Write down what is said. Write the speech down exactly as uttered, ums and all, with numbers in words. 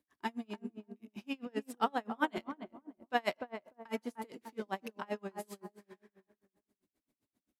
I mean, he was all I wanted, but I just didn't feel like I was